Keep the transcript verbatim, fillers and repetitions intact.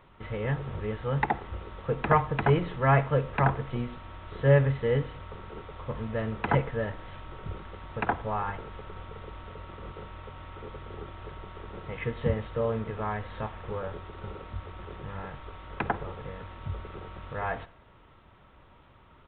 here, obviously. Click properties, right click properties, services, and then tick this. Click apply. It should say installing device software. Right, over here. Right.